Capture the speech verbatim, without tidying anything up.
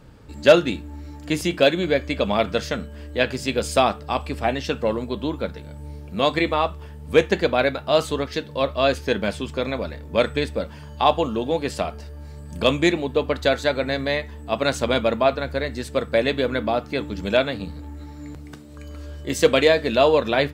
जल्दी किसी करीबी व्यक्ति का मार्गदर्शन या किसी का साथ आपकी फाइनेंशियल प्रॉब्लम को दूर कर देगा। नौकरी में आप वित्त के बारे में असुरक्षित और अस्थिर महसूस करने वाले हैं। वर्क प्लेस पर आप उन लोगों के साथ गंभीर मुद्दों पर चर्चा करने में अपना समय बर्बाद न करें जिस पर पहले भी हमने बात की और कुछ मिला नहीं है। इससे बढ़िया है कि लव और लाइफ